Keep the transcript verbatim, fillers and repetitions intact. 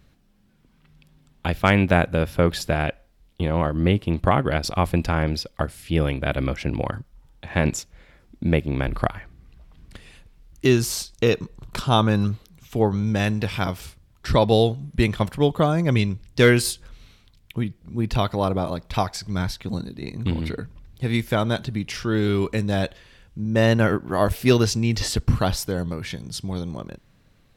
I find that the folks that, you know, are making progress oftentimes are feeling that emotion more, hence making men cry. Is it common for men to have trouble being comfortable crying? I mean, there's we we talk a lot about like toxic masculinity in culture. Mm-hmm. Have you found that to be true, in that men are, are feel this need to suppress their emotions more than women?